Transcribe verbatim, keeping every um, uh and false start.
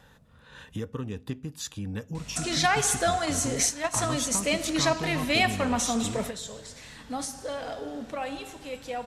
Je pro ně typický neurčitý. Que já estão já são existentes e já prevê a formação dos professores. Nós, uh, o Proinfo, que, que é o